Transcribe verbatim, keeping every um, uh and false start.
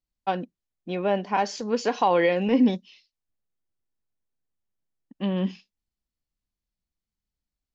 啊，你你问他是不是好人，那你嗯。